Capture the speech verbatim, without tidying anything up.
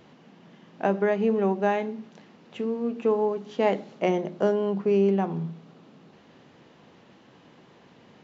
Abraham Logan, Chew Joo Chiat and Ng Quee Lam